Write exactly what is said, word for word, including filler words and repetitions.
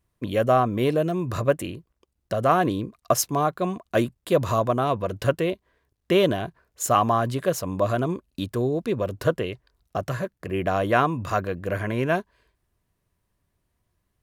यदा मेलनं भवति तदानीम् अस्माकम् ऐक्यभावना वर्धते तेन सामाजिकसंवहनम् इतोऽपि वर्धते अतः क्रीडायां भागग्रहणेन